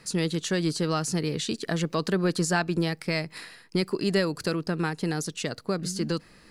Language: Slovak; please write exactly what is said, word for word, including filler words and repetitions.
čo idete vlastne riešiť a že potrebujete zabiť nejaké, nejakú ideu, ktorú tam máte na začiatku, aby ste do